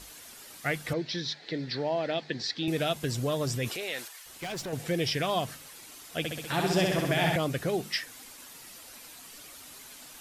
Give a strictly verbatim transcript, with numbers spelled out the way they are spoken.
right? Coaches can draw it up and scheme it up as well as they can. Guys don't finish it off. Like, how does that come back on the coach?